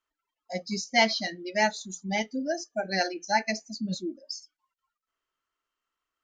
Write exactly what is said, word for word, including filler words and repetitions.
Existeixen diversos mètodes per realitzar aquestes mesures.